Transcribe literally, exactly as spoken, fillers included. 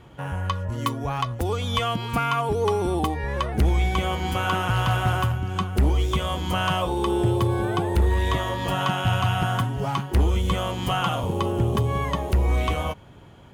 You are Onyoma, oh, Onyoma, Onyoma, oh, Onyoma, Onyoma, oh.